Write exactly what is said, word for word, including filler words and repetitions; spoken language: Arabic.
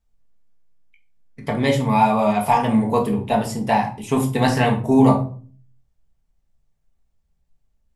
طب ماشي، ما فعلا مقاتل وبتاع، بس انت شفت مثلا كورة